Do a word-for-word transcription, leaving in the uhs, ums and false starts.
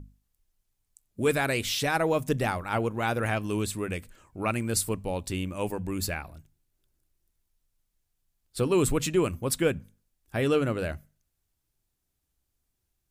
Without a shadow of the doubt, I would rather have Louis Riddick running this football team over Bruce Allen. So, Louis, what you doing? What's good? How you living over there?